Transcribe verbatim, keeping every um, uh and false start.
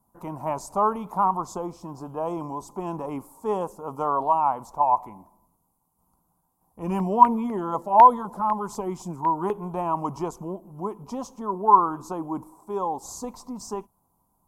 and has thirty conversations a day and will spend a fifth of their lives talking. And in one year, if all your conversations were written down with just, with just your words, they would fill sixty-six